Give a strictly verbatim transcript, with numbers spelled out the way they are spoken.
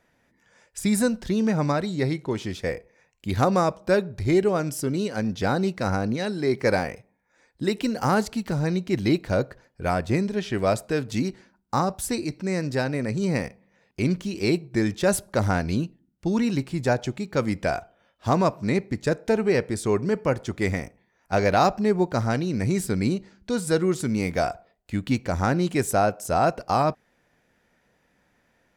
Season three में हमारी यही कोशिश है कि हम आप तक ढेरों अनसुनी अनजानी कहानियां लेकर आएं। लेकिन आज की कहानी के लेखक राजेंद्र श्रीवास्तव जी आपसे इतने अनजाने नहीं हैं। इनकी एक दिलचस्प कहानी, पूरी लिखी जा चुकी कविता, हम अपने पिचहत्तरवें एपिसोड में पढ़ चुके हैं। अगर आपने वो कहानी नहीं सुनी तो जरूर सुनिएगा, क्योंकि कहानी के साथ साथ आप